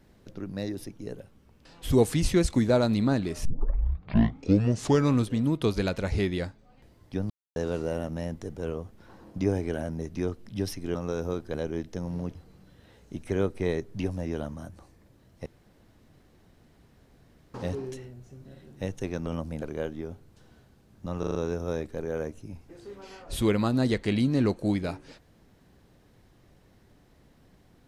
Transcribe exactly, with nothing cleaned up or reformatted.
Metro y medio siquiera. Su oficio es cuidar animales. ¿Cómo fueron los minutos de la tragedia? Yo no sé verdaderamente, pero Dios es grande. Dios, yo sí creo que no lo dejó de calar, yo tengo mucho. Y creo que Dios me dio la mano. Este, este que no nos me cargar yo, no lo dejo de cargar aquí. Su hermana Jacqueline lo cuida.